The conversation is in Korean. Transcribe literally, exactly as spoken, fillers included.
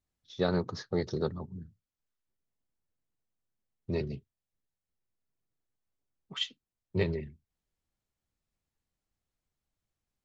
지 않은 그 생각이 들더라고요. 네네. 혹시, 네네.